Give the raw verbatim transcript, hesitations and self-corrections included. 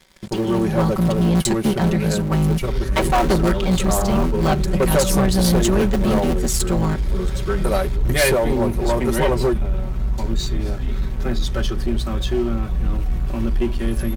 people to really have that kind of intuition and catch up with me. I found the work interesting, um, loved the customers, and enjoyed the beauty of the store. That I excel yeah, like a lot. There's a lot of very obviously uh, playing some special teams now too. Uh, you know, on the P K thing.